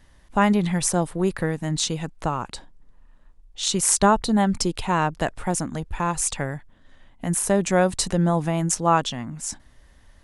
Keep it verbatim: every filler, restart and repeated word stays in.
finding herself weaker than she had thought. She stopped an empty cab that presently passed her, and so drove to the Milvains' lodgings.